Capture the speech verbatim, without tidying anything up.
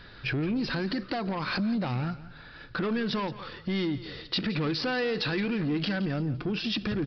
조용히 살겠다고 합니다. 그러면서 이 집회 결사의 자유를 얘기하면 보수 집회를